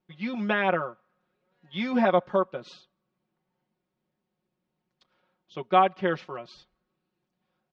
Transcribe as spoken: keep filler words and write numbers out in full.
You matter. You have a purpose. So God cares for us.